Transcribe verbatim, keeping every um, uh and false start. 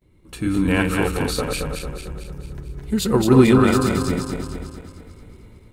to natural consumption. Here's a really interesting example.